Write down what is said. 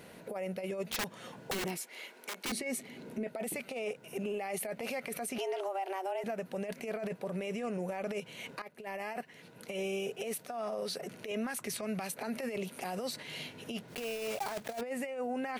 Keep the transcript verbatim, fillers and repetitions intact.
cuarenta y ocho horas. Entonces, me parece que la estrategia que está siguiendo el gobernador es la de poner tierra de por medio en lugar de aclarar eh, estos temas que son bastante delicados y que a través de una